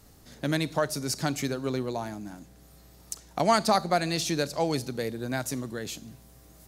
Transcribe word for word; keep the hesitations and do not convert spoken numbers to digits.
and many parts of this country that really rely on that. I want to talk about an issue that's always debated, and that's immigration.